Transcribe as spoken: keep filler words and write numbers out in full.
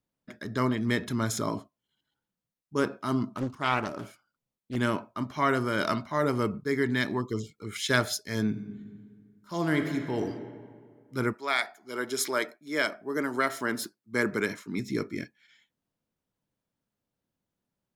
I don't admit to myself, but I'm I'm proud of. You know, I'm part of a I'm part of a bigger network of, of chefs and culinary people that are Black that are just like, yeah, we're gonna reference berbere from Ethiopia.